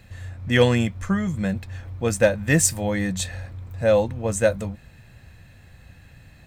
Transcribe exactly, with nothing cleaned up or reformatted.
The only improvement was that this voyage held was that the